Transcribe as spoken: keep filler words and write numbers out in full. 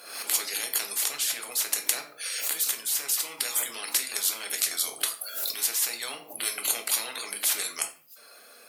On dirait quand nous franchirons cette étape, puisque nous cesserons d'argumenter les uns avec les autres. Nous essayons de nous comprendre mutuellement.